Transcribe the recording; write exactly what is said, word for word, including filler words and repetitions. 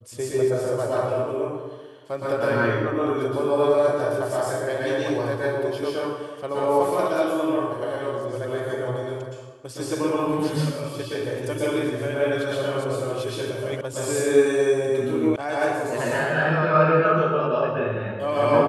سيدنا تفعلون فانتظروا للضلالة تدفع سبعين وهتان تشرب فلو وفرت الأمر بس سبب في الشتاء تبدأ بالفعل الشتاء في الشتاء بس تقولوا عادي